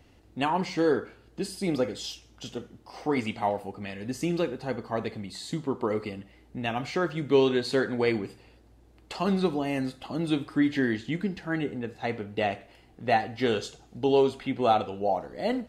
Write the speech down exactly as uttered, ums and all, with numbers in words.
Now, I'm sure this seems like it's just a crazy powerful commander. This seems like the type of card that can be super broken, and that I'm sure if you build it a certain way with tons of lands, tons of creatures, you can turn it into the type of deck that just blows people out of the water. And